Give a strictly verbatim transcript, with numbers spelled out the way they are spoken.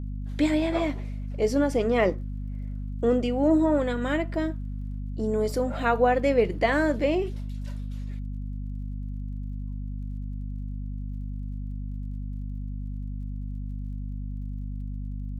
Vea, vea, vea. Es una señal. Un dibujo, una marca. Y no es un jaguar de verdad, ¿ve?